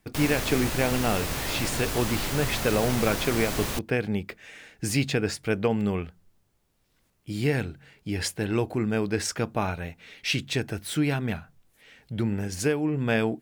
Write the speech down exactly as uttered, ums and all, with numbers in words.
Plătirea celui prea înalt și se odihnește la umbra celui atotputernic, zice despre Domnul: El este locul meu de scăpare și cetățuia mea, Dumnezeul meu